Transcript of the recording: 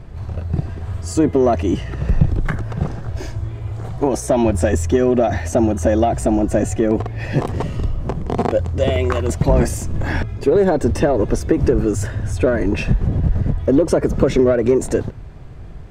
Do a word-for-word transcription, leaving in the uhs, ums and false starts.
Super lucky. Or some would say skilled, some would say luck, some would say skill. But dang, that is close. It's really hard to tell, the perspective is strange. It looks like it's pushing right against it.